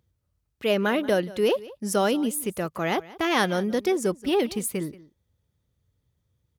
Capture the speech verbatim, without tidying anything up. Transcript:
প্ৰেমাৰ দলটোৱে জয় নিশ্চিত কৰাত তাই আনন্দতে জঁপিয়াই উঠিছিল